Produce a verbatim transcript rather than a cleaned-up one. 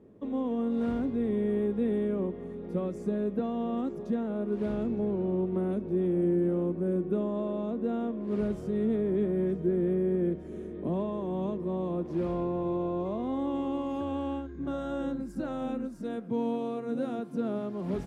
ندیدی و تا صدات کردم اومدی و به دادم رسیدی آقا جان. من سر سپردتم